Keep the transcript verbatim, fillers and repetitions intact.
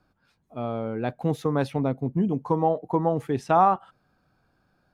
heu, la consommation d'un contenu. Donc comment comment on fait ça?